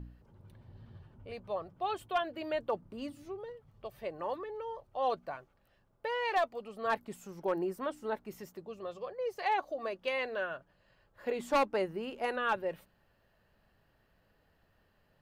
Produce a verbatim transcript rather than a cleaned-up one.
Λοιπόν, πώς το αντιμετωπίζουμε το φαινόμενο όταν πέρα από τους ναρκισσούς γονείς μας, τους ναρκισσιστικούς μας γονείς, έχουμε και ένα χρυσό παιδί, ένα αδερφό,